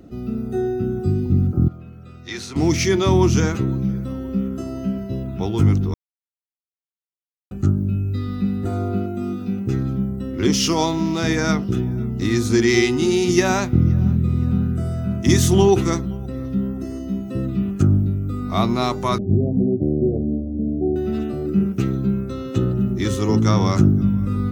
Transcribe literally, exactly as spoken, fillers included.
Измучена уже, полумертва, лишенная и зрения, и слуха, она подъемлет из рукава.